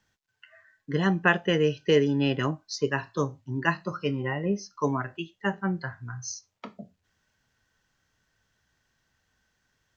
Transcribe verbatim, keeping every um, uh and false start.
Gran parte de este dinero se gastó en gastos generales como artista fantasmas.